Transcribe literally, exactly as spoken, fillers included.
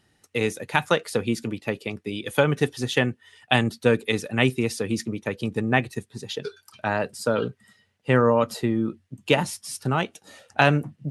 is a Catholic, so he's going to be taking the affirmative position, and Doug is an atheist, so he's going to be taking the negative position. Uh, so here are our two guests tonight. Um,